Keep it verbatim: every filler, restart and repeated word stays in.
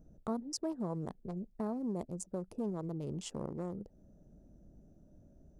On his way home that night, Alan met Isabel King on the main shore road.